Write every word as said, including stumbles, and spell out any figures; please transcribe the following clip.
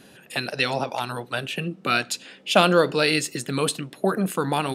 and they all have honorable mention, but Chandra Ablaze is the most important for mono